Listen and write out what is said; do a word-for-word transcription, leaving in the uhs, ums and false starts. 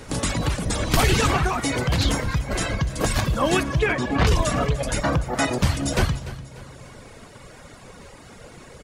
No escape!